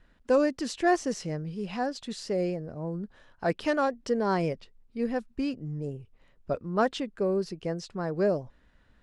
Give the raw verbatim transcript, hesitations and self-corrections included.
Though it distresses him, he has to say and own, "I cannot deny it. You have beaten me, but much it goes against my will."